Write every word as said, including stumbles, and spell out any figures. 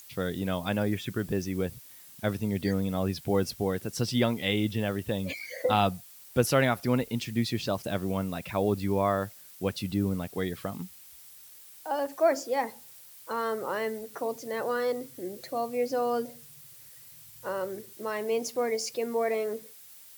for, you know, I know you're super busy with everything you're doing and all these board sports at such a young age and everything. Uh, but starting off, do you want to introduce yourself to everyone, like how old you are, what you do, and like where you're from? Uh, of course, yeah. Um, I'm Colton Etwine. I'm twelve years old. Um, my main sport is skimboarding.